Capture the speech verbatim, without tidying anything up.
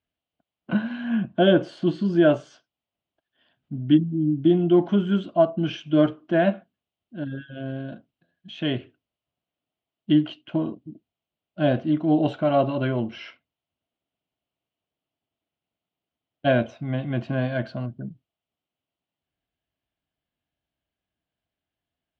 Evet, Susuz Yaz. Bin bin dokuz yüz altmış dörtte eee, şey ilk to evet, ilk o Oscar ad adayı olmuş. Evet, Me Metin Ali Aksan'ın filmi.